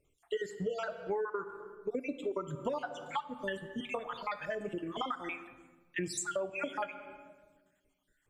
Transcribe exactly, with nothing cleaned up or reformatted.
is what we're moving towards, but the problem is we don't have heaven in mind, and so we have